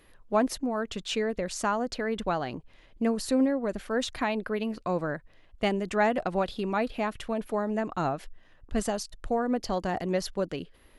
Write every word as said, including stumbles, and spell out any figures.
once more to cheer their solitary dwelling. No sooner were the first kind greetings over, than the dread of what he might have to inform them of possessed poor Matilda and Miss Woodley.